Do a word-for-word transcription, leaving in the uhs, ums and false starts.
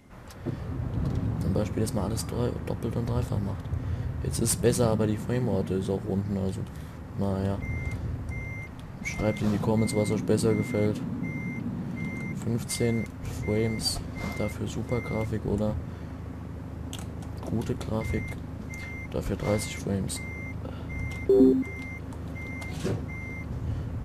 Zum Beispiel, dass man alles drei, doppelt und dreifach macht. Jetzt ist es besser, aber die Framerate ist auch unten, also naja. Schreibt in die Comments, was euch besser gefällt. fünfzehn Frames, dafür super Grafik oder gute Grafik, dafür dreißig Frames.